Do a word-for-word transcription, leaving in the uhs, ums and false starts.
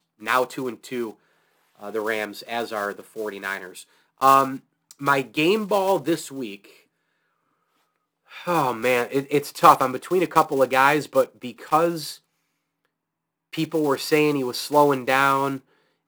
now two and two, uh, the Rams, as are the 49ers. Um, my game ball this week, oh man, it, it's tough. I'm between a couple of guys, but because people were saying he was slowing down